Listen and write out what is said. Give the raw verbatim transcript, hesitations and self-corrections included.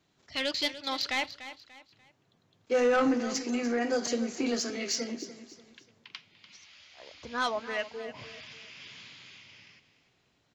Kan du ikke sende den over Skype? Ja, jo, men den skal lige renderet til min filer, så det ikke sendes. Den har bare med at gå.